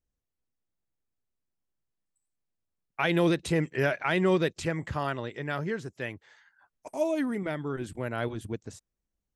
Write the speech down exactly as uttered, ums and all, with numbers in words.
I know that Tim, I know that Tim Connolly, and now here's the thing. All I remember is when I was with the